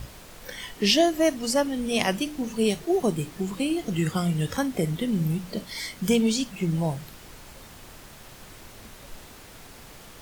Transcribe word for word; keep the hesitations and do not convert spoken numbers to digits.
Je vais vous amener à découvrir ou redécouvrir, durant une trentaine de minutes, des musiques du monde.